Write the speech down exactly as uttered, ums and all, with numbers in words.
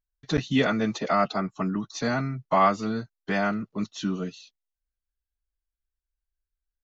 hier an den Theatern von Luzern, Basel, Bern und Zürich.